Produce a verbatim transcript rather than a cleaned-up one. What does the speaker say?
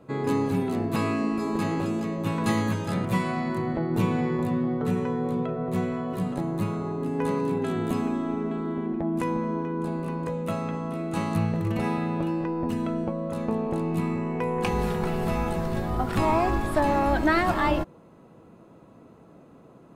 Okay, so now I